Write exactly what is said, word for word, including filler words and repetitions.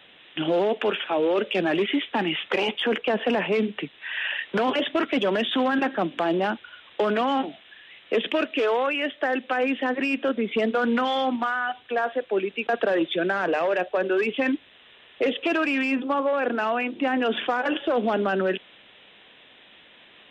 No, por favor, qué análisis tan estrecho el que hace la gente. No es porque yo me suba en la campaña o no, es porque hoy está el país a gritos diciendo no más clase política tradicional. Ahora, cuando dicen, es que el uribismo ha gobernado veinte años, falso, Juan Manuel.